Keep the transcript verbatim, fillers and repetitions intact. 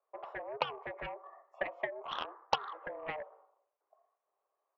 平淡之中却深藏大智慧。